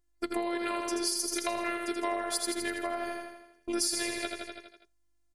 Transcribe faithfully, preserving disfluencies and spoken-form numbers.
The boy noticed the bar of the bars stood nearby, listening.